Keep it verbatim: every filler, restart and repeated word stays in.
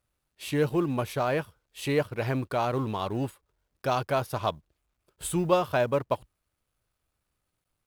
شیخ المشائخ شیخ رحمکار المعروف کاکا صاحب، صوبہ خیبر پختو